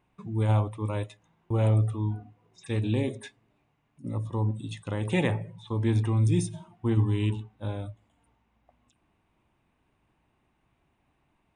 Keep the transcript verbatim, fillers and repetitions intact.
we have to write, we have to select uh, from each criteria. So based on this, we will uh,